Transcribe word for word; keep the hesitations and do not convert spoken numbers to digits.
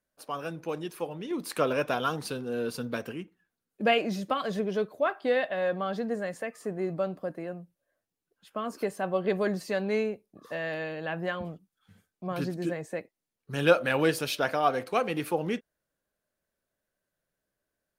Tu prendrais une poignée de fourmis ou tu collerais ta langue sur une, sur une batterie? Ben, je, pense, je, je crois que euh, manger des insectes, c'est des bonnes protéines. Je pense que ça va révolutionner euh, la viande, manger puis, des puis, insectes. Mais là, mais oui, ça, je suis d'accord avec toi, mais les fourmis,